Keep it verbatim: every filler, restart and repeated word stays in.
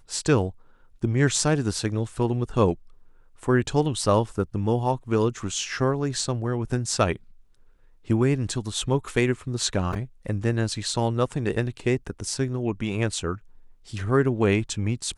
Still, the mere sight of the signal filled him with hope, for he told himself that the Mohawk village was surely somewhere within sight. He waited until the smoke faded from the sky, and then as he saw nothing to indicate that the signal would be answered, he hurried away to meet